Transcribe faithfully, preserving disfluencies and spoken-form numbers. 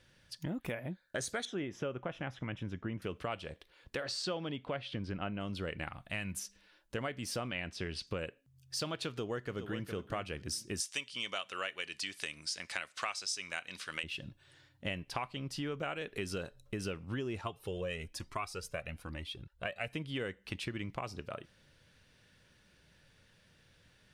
Okay. Especially, so the Question Asker mentions a greenfield project. There are so many questions and unknowns right now, and there might be some answers, but so much of the work of a greenfield project is, is thinking about the right way to do things and kind of processing that information. And talking to you about it is a is a really helpful way to process that information. I, I think you're contributing positive value.